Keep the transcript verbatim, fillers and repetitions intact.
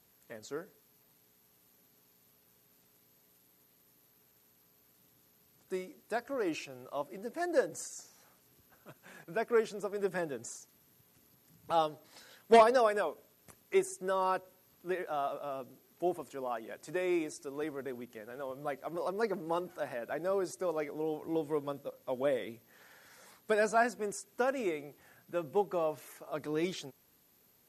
Answer. The Declaration of Independence. The Declarations of Independence. Um, well, I know, I know. It's not uh, uh, fourth of July yet. Today is the Labor Day weekend. I know I'm like I'm, I'm like a month ahead. I know it's still like a little, little over a month away. But as I have been studying the book of uh, Galatians,